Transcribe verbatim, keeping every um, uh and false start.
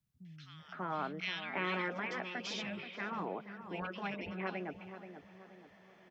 Um, and our lineup for today's show, we're going to be having a